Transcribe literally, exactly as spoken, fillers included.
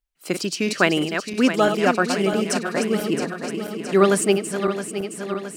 fifty-two twenty. We'd love the opportunity to pray with you. You're listening at